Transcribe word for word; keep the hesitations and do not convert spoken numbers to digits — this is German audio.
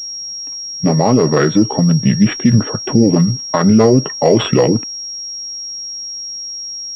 Normalerweise kommen die wichtigen Faktoren Anlaut, Auslaut